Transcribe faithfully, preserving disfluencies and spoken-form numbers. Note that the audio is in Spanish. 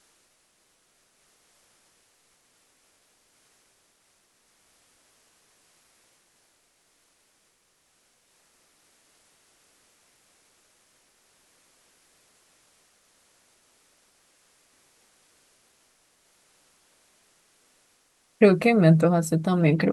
Creo que me antojaste también, creo.